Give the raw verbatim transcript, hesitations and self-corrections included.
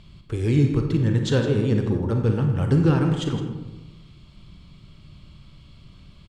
பேயை பற்றி நினைச்சாலே எனக்கு உடம்பெல்லாம் நடுங்க ஆரம்பிச்சிடும்.